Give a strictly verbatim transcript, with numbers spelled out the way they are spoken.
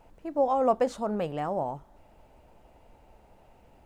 พี่บุ๊กเอารถไปชนมาอีกแล้วเหรอ